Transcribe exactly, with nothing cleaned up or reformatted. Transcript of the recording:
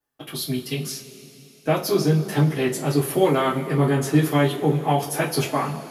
Meetings. Dazu sind Templates, also Vorlagen, immer ganz hilfreich, um auch Zeit zu sparen.